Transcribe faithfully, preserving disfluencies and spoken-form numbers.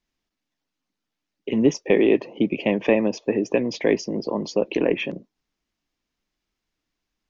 In this period he became famous for his demonstrations on circulation.